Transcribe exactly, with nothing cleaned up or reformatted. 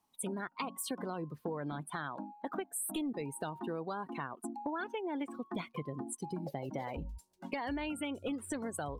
that extra glow before a night out, a quick skin boost after a workout, or adding a little decadence to duvet day. Get amazing instant results